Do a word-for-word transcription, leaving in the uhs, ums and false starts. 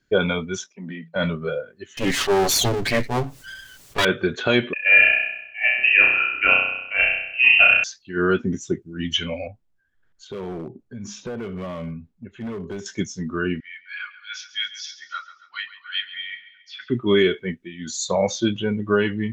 Yeah, no, this can be kind of a iffy for some people, but the type of obscure, I think it's like regional. So instead of, um, if you know biscuits and gravy, they have biscuits, they got the white gravy. Typically, I think they use sausage in the gravy.